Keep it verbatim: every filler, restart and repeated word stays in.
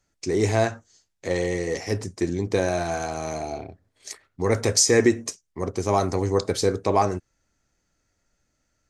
تلاقيها آه، حته اللي انت مرتب ثابت. مرتب طبعا انت مش مرتب ثابت طبعا.